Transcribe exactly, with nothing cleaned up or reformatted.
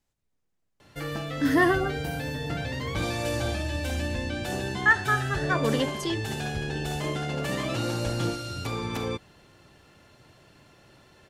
하하하하 모르겠지?